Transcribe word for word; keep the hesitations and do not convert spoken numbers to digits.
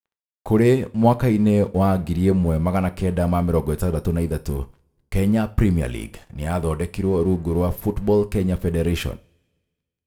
Kũrĩ mwaka-inĩ wa ngiri ĩmwe magana kenda ma mĩrongo ĩtandatũ na ithatũ, Kenya Premier League nĩ yathondekirwo rungu rwa Football Kenya Federation.